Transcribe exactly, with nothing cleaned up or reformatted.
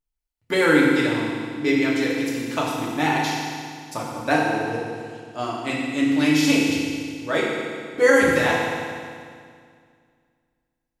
Barry, you know, maybe M J F gets concussed mid-match. Talk about that a little bit. Um, and, and plans change, right? Barring that,